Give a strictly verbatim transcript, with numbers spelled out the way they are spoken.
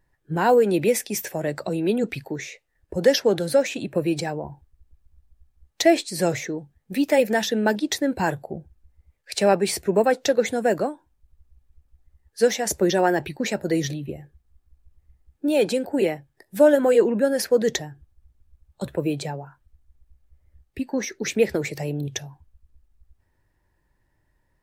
Mały niebieski stworek o imieniu Pikuś podeszło do Zosi i powiedziało: Cześć, Zosiu, witaj w naszym magicznym parku. Chciałabyś spróbować czegoś nowego? Zosia spojrzała na Pikusia podejrzliwie. Nie, dziękuję, wolę moje ulubione słodycze, odpowiedziała. Pikuś uśmiechnął się tajemniczo.